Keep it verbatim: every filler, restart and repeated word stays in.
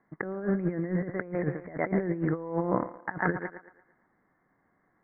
Dos millones de pesos, ya te lo digo,